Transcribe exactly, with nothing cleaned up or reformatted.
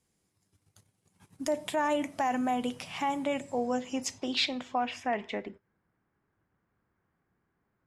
The tried paramedic handed over his patient for surgery.